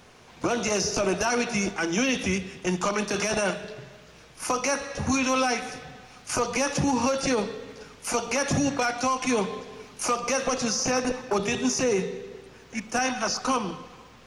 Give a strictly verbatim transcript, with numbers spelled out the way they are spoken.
when there's solidarity and unity in coming together. Forget who you don't like. Forget who hurt you. Forget who bad talk you. Forget what you said or didn't say. The time has come